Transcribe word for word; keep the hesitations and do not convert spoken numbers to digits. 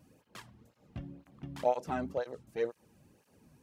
All-time favorite favorite